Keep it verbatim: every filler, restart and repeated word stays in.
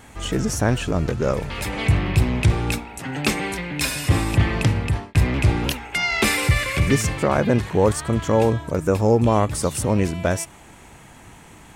She's essential on the go. This drive and quartz control were the hallmarks of Sony's best